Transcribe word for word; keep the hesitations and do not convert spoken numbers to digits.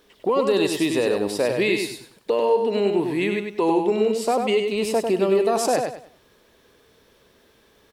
Quando eles fizeram o serviço, todo mundo viu e todo mundo sabia que isso aqui não ia dar certo.